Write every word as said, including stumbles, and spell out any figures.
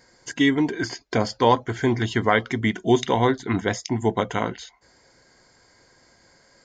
Namensgebend ist das dort befindliche Waldgebiet Osterholz im Westen Wuppertals.